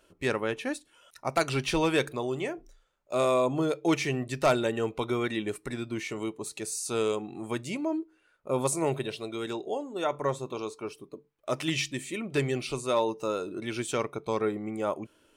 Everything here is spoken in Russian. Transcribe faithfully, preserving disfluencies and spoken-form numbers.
первая часть, а также «Человек на Луне». Мы очень детально о нем поговорили в предыдущем выпуске с Вадимом. В основном, конечно, говорил он, но я просто тоже скажу, что это отличный фильм. Дамиен Шазел — это режиссер, который меня